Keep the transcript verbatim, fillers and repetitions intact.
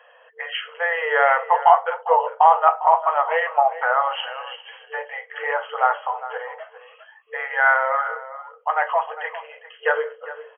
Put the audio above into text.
Et je voulais, euh, pour, pour honorer mon père, je, je faisais des prières sur la santé. Et euh, on a constaté qu'il y avait